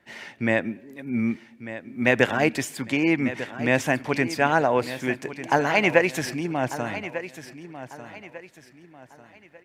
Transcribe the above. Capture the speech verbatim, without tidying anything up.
mehr, mehr, mehr bereit ist zu geben, mehr, mehr sein Potenzial ausfüllt. Alleine werde ich das niemals sein.